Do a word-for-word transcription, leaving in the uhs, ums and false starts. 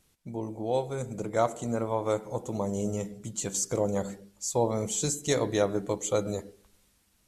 Ból głowy, drgawki nerwowe, otumanienie, bicie w skroniach, słowem wszystkie objawy poprzednie.